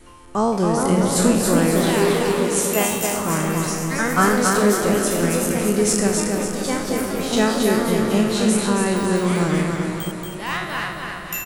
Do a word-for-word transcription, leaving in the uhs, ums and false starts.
Aldous and Sweetbriar spent corners, undisturbed at spring, he discussed Shouted and anxious-eyed little mother.